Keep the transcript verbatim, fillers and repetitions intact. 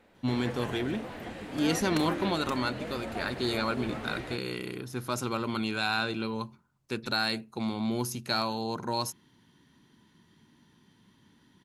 un momento horrible. Y ese amor como de romántico de que hay que llegaba al militar, que se fue a salvar la humanidad y luego te trae como música o rosas